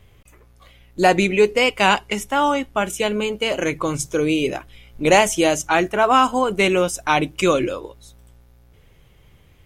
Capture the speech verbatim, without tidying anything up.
La biblioteca está hoy parcialmente reconstruida gracias al trabajo de los arqueólogos.